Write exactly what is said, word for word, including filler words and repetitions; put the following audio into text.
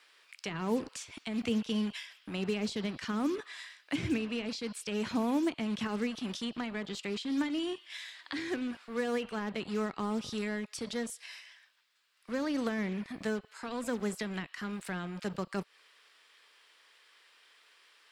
doubt and thinking, maybe I shouldn't come, maybe I should stay home and Calvary can keep my registration money. I'm really glad that you are all here to just really learn the pearls of wisdom that come from the book of